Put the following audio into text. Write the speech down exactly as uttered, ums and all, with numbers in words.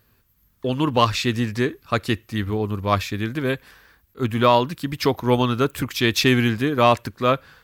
onur bahşedildi. Hak ettiği bir onur bahşedildi ve ödülü aldı ki birçok romanı da Türkçe'ye çevrildi. Rahatlıkla